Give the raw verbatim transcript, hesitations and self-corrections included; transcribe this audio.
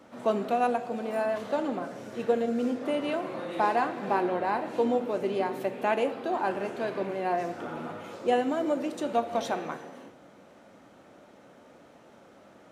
con todas las comunidades autónomas y con el Ministerio para valorar cómo podría afectar esto al resto de comunidades autónomas. Y además hemos dicho dos cosas más.